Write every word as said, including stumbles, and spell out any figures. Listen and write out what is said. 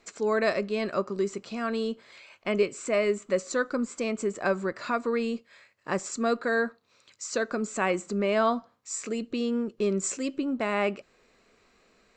Florida again, Okaloosa County, and it says the circumstances of recovery: a smoker, circumcised male, sleeping in sleeping bag